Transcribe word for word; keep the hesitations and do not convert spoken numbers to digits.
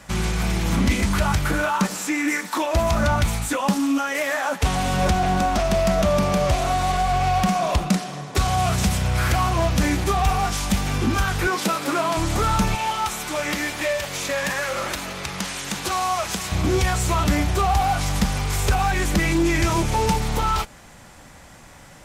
И как красили город темное. Дождь, холодный дождь, накрыл шатром промозглый вечер. Дождь, несланый дождь, все изменил упал.